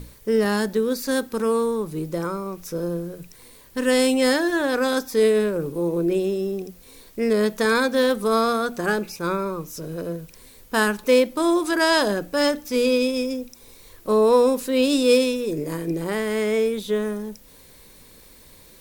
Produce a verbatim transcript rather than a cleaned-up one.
La douce Providence régnera sur vos nids le temps de votre absence. Partez, pauvres petits, oh, fuyez la neige.